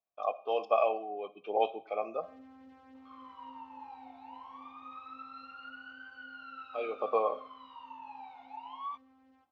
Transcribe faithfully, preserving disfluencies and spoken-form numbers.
ابطال بقى وبطولات والكلام ده. ايوه فط...